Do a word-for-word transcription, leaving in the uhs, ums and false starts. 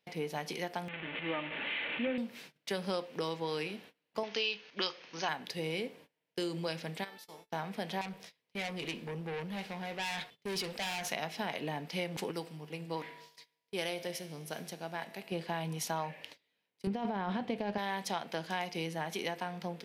thuế giá trị gia tăng bình thường. Nhưng trường hợp đối với công ty được giảm thuế từ mười phần trăm xuống tám phần trăm theo Nghị định bốn mươi bốn trên hai nghìn không trăm hai mươi ba thì chúng ta sẽ phải làm thêm phụ lục một không một. Thì ở đây tôi sẽ hướng dẫn cho các bạn cách kê khai như sau. Chúng ta vào hát tê ca ca, chọn tờ khai thuế giá trị gia tăng thông